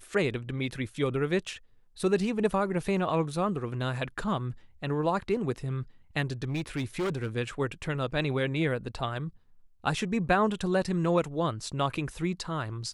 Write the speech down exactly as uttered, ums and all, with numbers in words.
afraid of Dmitri Fyodorovitch, so that even if Agrafena Alexandrovna had come and were locked in with him, and Dmitri Fyodorovitch were to turn up anywhere near at the time, I should be bound to let him know at once, knocking three times,